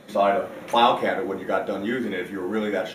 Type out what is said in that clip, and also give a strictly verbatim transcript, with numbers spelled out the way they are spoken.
side of FileCabinet when you got done using it if you were really that